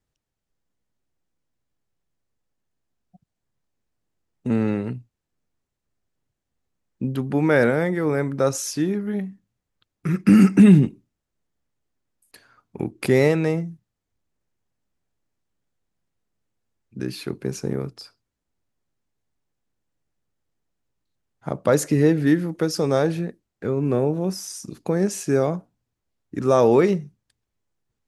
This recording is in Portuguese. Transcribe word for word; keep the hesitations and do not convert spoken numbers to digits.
Hum. Do Boomerang eu lembro da Siri, o Kenny. Deixa eu pensar em outro. Rapaz que revive o personagem, eu não vou s- conhecer, ó. E Laoi?